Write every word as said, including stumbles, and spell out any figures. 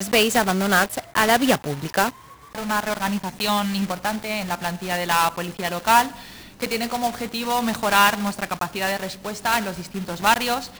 serveis abandonats a la via pública. Una reorganización importante en la plantilla de la policía local que tiene como objetivo mejorar nuestra capacidad de respuesta en los distintos barrios